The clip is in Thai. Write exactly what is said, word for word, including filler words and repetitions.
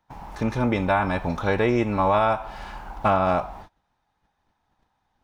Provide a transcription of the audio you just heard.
ขึ้นเครื่องบินได้ไหมผมเคยได้ยินมาว่า